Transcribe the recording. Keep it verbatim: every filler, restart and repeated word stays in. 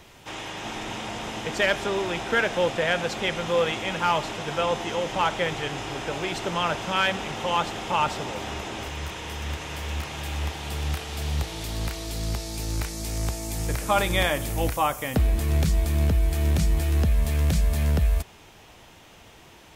It's absolutely critical to have this capability in-house to develop the O P O C engine with the least amount of time and cost possible. The cutting-edge O P O C engine.